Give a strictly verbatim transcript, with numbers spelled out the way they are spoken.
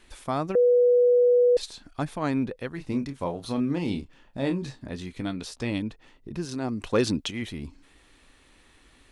Father, I find everything devolves on me, and, as you can understand, it is an unpleasant duty.